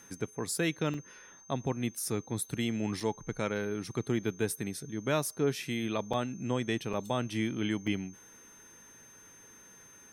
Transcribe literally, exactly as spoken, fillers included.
The Forsaken. Am pornit să construim un joc pe care jucătorii de Destiny să-l iubească și la Bun- noi de aici la Bungie îl iubim.